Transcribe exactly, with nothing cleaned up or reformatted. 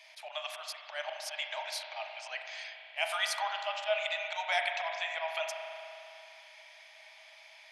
It's one of the first things Brad Holmes said he noticed about him. Is like, after he scored a touchdown, he didn't go back and talk to the offensive